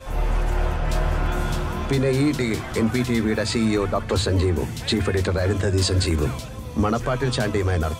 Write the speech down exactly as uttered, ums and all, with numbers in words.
പിന്നെ ഈ deal N P T വിയുടെ CEO doctor സഞ്ജീവും chief editor Arundhati സഞ്ജീവും മണപ്പാട്ടിൽ ചാണ്ടിയുമായി നടത്തി.